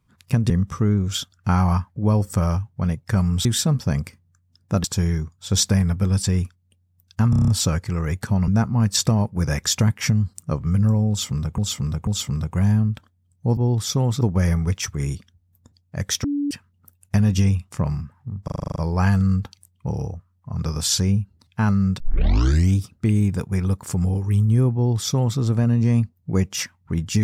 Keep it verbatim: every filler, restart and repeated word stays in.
can improve our welfare when it comes to something that's to sustainability and the circular economy. That might start with extraction of minerals from the from the from the ground, or all sorts of the way in which we extract energy from the land or under the sea, and be that we look for more renewable sources of energy which reduce